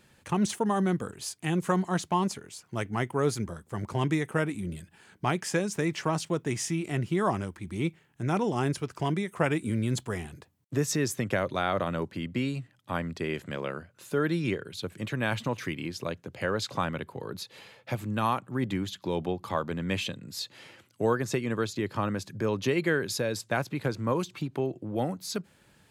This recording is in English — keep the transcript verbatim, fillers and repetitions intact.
comes from our members and from our sponsors, like Mike Rosenberg from Columbia Credit Union. Mike says they trust what they see and hear on O P B, and that aligns with Columbia Credit Union's brand. This is Think Out Loud on O P B. I'm Dave Miller. thirty years of international treaties like the Paris Climate Accords have not reduced global carbon emissions. Oregon State University economist Bill Jager says that's because most people won't support